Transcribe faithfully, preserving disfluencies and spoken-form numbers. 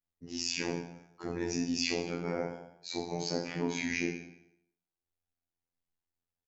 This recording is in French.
éditions, comme les éditions Demeure, sont consacrées au sujet.